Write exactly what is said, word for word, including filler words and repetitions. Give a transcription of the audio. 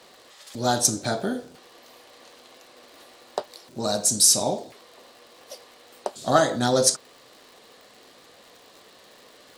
We'll add some pepper. We'll add some salt. All right, now let's